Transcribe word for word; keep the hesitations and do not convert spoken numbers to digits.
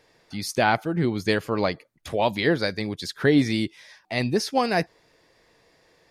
Matthew Stafford, who was there for like twelve years, I think, which is crazy. And this one, I